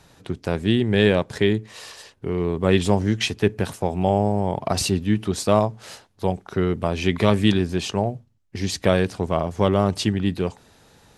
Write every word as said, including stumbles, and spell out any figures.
toute ta vie, mais après, euh, bah, ils ont vu que j'étais performant, assidu, tout ça. Donc, euh, bah, j'ai gravi les échelons jusqu'à être, bah, voilà, un team leader.